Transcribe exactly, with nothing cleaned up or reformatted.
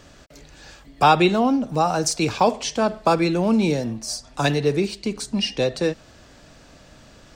Babylon war als die Hauptstadt Babyloniens eine der wichtigsten Städte